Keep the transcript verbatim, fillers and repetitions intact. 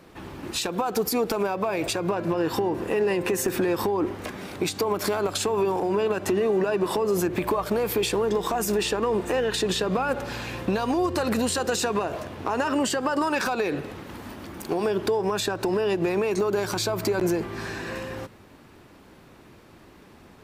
שבת הוציאו אותה מהבית, שבת ברחוב, אין להם כסף לאכול. אשתו מתחילה לחשוב ואומר לה, תראי, אולי בכל זאת זה פיקוח נפש. אומרת לו, חס ושלום, ערך של שבת, נמות על קדושת השבת. אנחנו שבת לא נחלל. הוא אומר, טוב, מה שאת אומרת באמת, לא יודע איך חשבתי על זה.